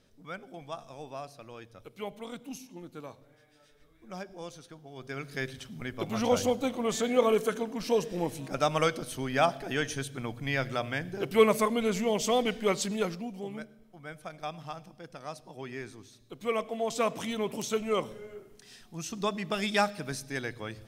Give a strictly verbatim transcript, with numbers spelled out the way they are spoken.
Et puis on pleurait tous qu'on était là. Et puis je ressentais que le Seigneur allait faire quelque chose pour ma fille. Et puis on a fermé les yeux ensemble et puis elle s'est mise à genoux devant nous. Et puis on a commencé à prier notre Seigneur.